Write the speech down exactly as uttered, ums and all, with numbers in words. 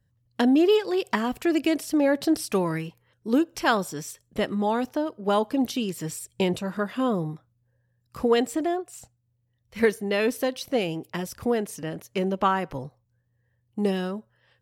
Immediately after the Good Samaritan story, Luke tells us that Martha welcomed Jesus into her home. Coincidence? There's no such thing as coincidence in the Bible. No,